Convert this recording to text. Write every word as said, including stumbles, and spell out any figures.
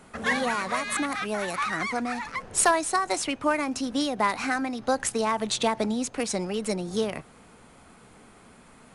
Yeah, that's not really a compliment. So I saw this report on T V about how many books the average Japanese person reads in a year.